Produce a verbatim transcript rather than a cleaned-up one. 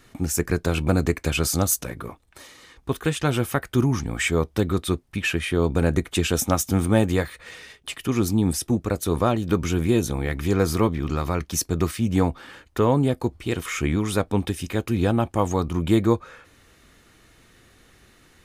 sekretarz Benedykta szesnastego. Podkreśla, że fakty różnią się od tego, co pisze się o Benedykcie szesnastym w mediach. Ci, którzy z nim współpracowali, dobrze wiedzą, jak wiele zrobił dla walki z pedofilią. To on jako pierwszy już za pontyfikatu Jana Pawła drugiego